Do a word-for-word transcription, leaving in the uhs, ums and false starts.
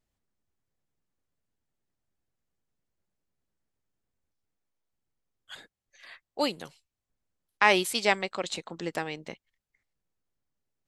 Uy, no. Ahí sí ya me corché completamente.